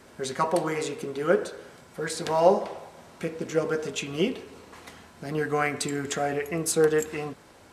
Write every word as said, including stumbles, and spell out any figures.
There's a couple ways you can do it. First of all, pick the drill bit that you need. Then you're going to try to insert it in